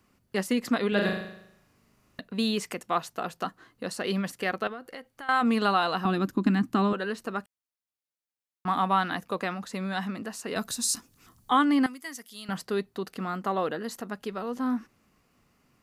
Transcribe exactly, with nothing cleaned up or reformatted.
Ja siksi mä yllätyin viisikymmentä vastausta, jossa ihmiset kertoivat, että millä lailla he olivat kokeneet taloudellista väkivaltaa. Mä avaan näitä kokemuksia myöhemmin tässä jaksossa. Anniina, miten sä kiinnostuit tutkimaan taloudellista väkivaltaa?